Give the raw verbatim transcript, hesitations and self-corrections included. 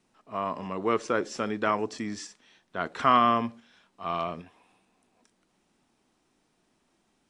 uh, on my website, sonny novelties dot com. Um,